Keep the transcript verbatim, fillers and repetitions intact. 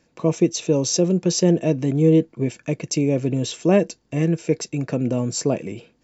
Profits fell seven percent at the unit with equity revenues flat and fixed income down slightly